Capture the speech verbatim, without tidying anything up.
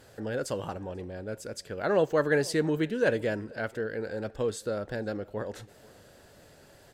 That's a lot of money, man. That's that's killer. I don't know if we're ever going to see a movie do that again after in, in a post-pandemic uh, world.